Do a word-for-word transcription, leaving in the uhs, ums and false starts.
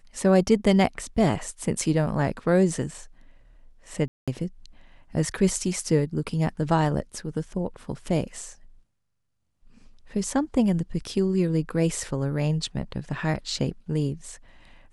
So I did the next best, since you don't like roses, said David, as Christy stood looking at the violets with a thoughtful face. For something in the peculiarly graceful arrangement of the heart-shaped leaves,